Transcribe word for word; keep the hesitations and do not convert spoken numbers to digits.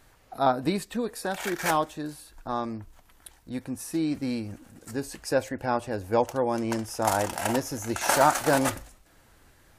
Uh, these two accessory pouches, um, you can see the this accessory pouch has Velcro on the inside, and this is the shotgun